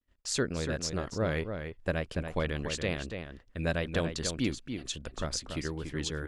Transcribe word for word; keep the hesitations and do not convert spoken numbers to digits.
Certainly, Certainly that's, not, that's right, not right, that I can that quite, I can understand, quite understand, and that I, and don't, that I dispute, don't dispute, answered the prosecutor with reserve.